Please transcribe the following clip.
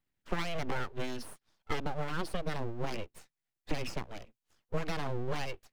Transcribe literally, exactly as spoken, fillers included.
praying about this, uh, but we're also going to wait patiently. We're going to wait